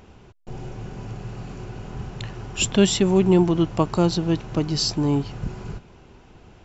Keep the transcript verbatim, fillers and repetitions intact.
что сегодня будут показывать по disney